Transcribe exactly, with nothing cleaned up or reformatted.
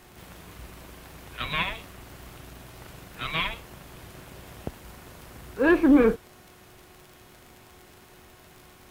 Hello? Hello? It's me.